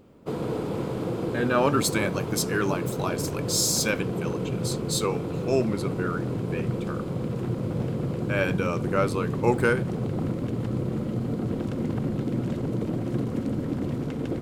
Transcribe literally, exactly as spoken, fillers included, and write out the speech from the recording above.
And now understand, like, this airline flies to, like, seven villages. So, home is a very vague term. And uh, the guy's like, okay.